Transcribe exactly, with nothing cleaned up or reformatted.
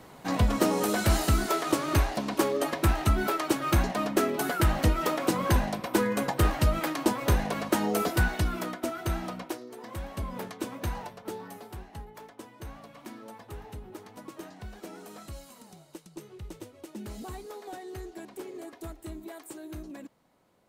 Numai, numai lângă tine toate în viață îmi merg.